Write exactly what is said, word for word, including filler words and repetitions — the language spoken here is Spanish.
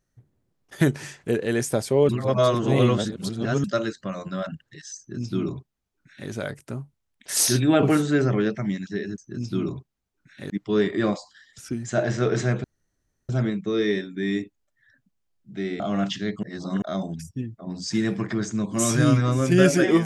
Él, él- él está solo, Por son sus favor, solo, primas, solo son ya los- contarles para dónde van. Es, es Ujú, duro. exacto. Creo que igual por eso Uf, se desarrolla también, es, es, es ujú, duro. eh, Tipo de, digamos, sí. esa, eso- ese pensamiento de él de, de a una chica que conoce a un, Sí, a un cine porque pues no conoce a dónde sí, más sí, sí. mandarla y